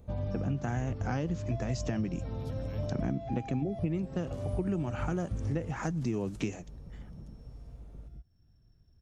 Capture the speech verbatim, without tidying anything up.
تبقى انت عارف انت عايز تعمل ايه، تمام. لكن ممكن انت في كل مرحله تلاقي حد يوجهك.